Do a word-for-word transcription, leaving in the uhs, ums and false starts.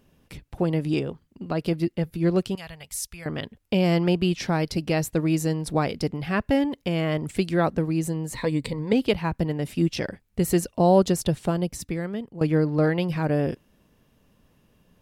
point of view. Like if if you're looking at an experiment, and maybe try to guess the reasons why it didn't happen and figure out the reasons how you can make it happen in the future. This is all just a fun experiment where you're learning how to